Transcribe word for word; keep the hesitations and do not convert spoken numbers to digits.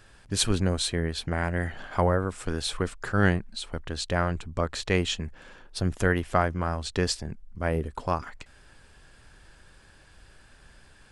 This was no serious matter, however, for the swift current swept us down to Buck Station, some thirty-five miles distant, by eight o'clock.